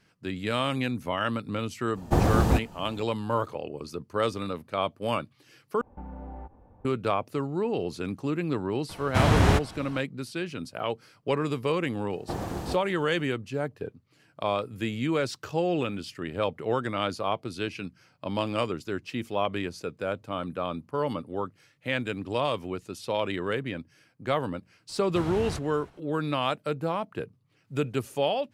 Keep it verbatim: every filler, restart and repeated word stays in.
The young environment minister of Germany, Angela Merkel, was the president of COP one. First, to adopt the rules, including the rules for how the world's going to make decisions. How, what are the voting rules? Saudi Arabia objected. Uh, the U S coal industry helped organize opposition, among others. Their chief lobbyist at that time, Don Perlman, worked hand in glove with the Saudi Arabian government. So the rules were, were not adopted. The default